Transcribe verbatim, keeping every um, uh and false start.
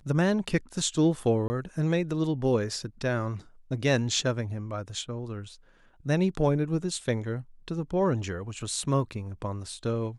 The man kicked the stool forward and made the little boy sit down, again shoving him by the shoulders. Then he pointed with his finger to the porringer which was smoking upon the stove.